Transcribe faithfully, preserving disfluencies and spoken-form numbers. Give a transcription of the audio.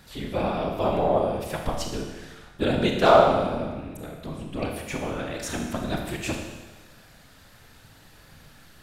qu'il va vraiment faire partie de, de la méta dans, dans la future extrême, enfin de la future